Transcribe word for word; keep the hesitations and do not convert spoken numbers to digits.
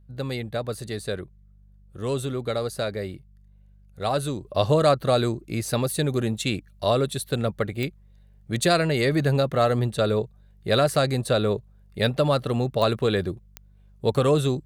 పెద్దమ్మ యింట బసచేశారు. రోజులు గడవసాగాయి. రాజు అహోరాత్రాలు ఈ సమస్యను గురించి ఆలోచిస్తున్నప్పటికి విచారణ ఏ విధంగా ప్రారంభించాలో, ఎలా సాగించాలో ఎంతమాత్రమూ పాలుపోలేదు. ఒకరోజు